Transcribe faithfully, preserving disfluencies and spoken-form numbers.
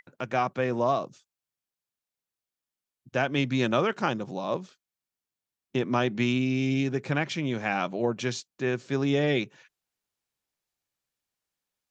agape love. That may be another kind of love. It might be the connection you have, or just uh, philia.